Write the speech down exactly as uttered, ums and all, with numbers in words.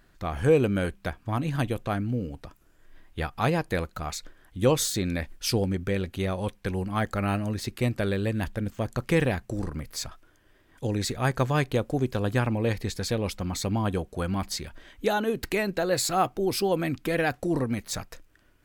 tai hölmöyttä, vaan ihan jotain muuta. Ja ajatelkaas, jos sinne Suomi-Belgia-otteluun aikanaan olisi kentälle lennähtänyt vaikka Keräkurmitsa. Olisi aika vaikea kuvitella Jarmo Lehtistä selostamassa maajoukkuematsia. Ja nyt kentälle saapuu Suomen Keräkurmitsat.